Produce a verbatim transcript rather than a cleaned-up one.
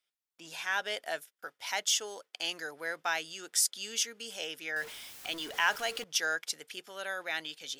the habit of perpetual anger, whereby you excuse your behavior and you act like a jerk to the people that are around you because you